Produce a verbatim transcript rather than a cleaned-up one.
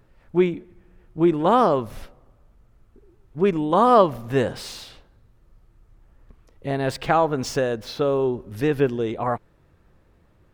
We, we love, we love this. And as Calvin said so vividly, our